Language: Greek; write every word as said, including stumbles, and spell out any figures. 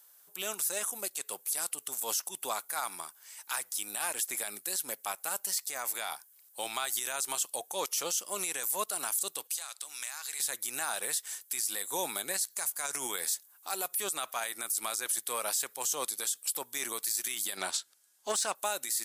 Πλέον θα έχουμε και το πιάτο του βοσκού του Ακάμα, αγκινάρες τηγανιτές με πατάτες και αυγά. Ο μάγειράς μας ο Κότσος ονειρευόταν αυτό το πιάτο με άγριες αγκινάρες, τις λεγόμενες καυκαρούες. Αλλά ποιος να πάει να τις μαζέψει τώρα σε ποσότητες στον πύργο της Ρήγενας? Ως απάντηση